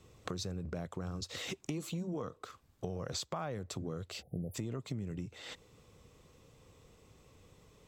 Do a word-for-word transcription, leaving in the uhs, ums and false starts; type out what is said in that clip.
presented backgrounds. If you work or aspire to work in the theater community,